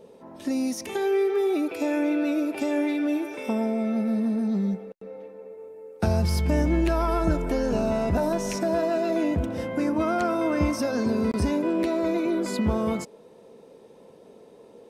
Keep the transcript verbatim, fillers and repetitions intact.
Please carry me, carry me, carry me home. I've spent all of the love I saved. We were always a losing game. Small